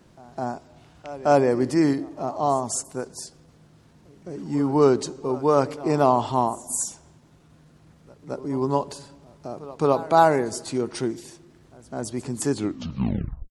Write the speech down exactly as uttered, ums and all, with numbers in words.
uh, earlier, we do uh, ask that, that you would uh, work in our hearts, that we will not uh, put up barriers to your truth as we consider it.